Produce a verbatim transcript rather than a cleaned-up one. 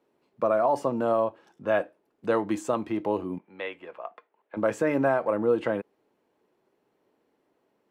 But I also know that there will be some people who may give up. And by saying that, what I'm really trying to